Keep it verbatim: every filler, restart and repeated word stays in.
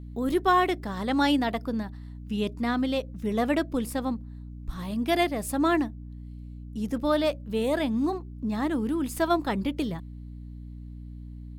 ഒരുപാട് കാലമായി നടക്കുന്ന വിയറ്റ്നാമിലെ വിളവെടുപ്പ് ഉത്സവം ഭയങ്കര രസമാണ്. ഇതുപോലെ വേറെങ്ങും ഞാൻ ഒരു ഉത്സവം കണ്ടിട്ടില്ല.